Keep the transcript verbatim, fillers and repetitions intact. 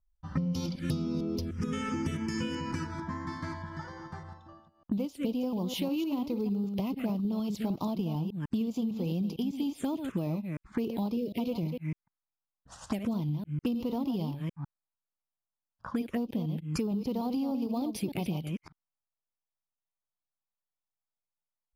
This video will show you how to remove background noise from audio using free and easy software, Free Audio Editor. Step one. Input audio. Click Open to input audio you want to edit.